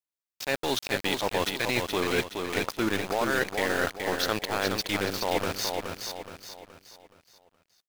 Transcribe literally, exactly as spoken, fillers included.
Samples can be almost any fluid, including water, air, or sometimes even solvents.